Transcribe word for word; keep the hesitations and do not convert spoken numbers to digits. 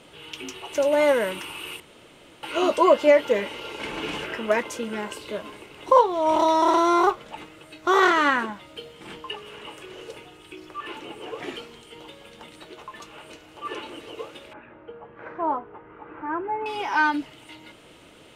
It's a lantern. Oh, character. Karate Master. Oh, ah. Oh, how many um